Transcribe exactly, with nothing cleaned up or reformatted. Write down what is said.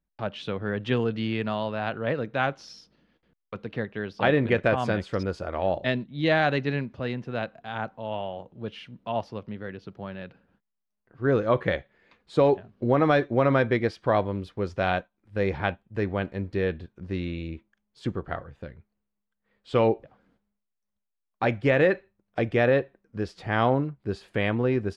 touch, so her agility and all that, right? Like that's what the character is like. I didn't get that comics. sense from this at all. And yeah, they didn't play into that at all, which also left me very disappointed. Really? Okay. So yeah. one of my one of my biggest problems was that they had they went and did the superpower thing. So yeah. I get it. I get it. This town, this family, this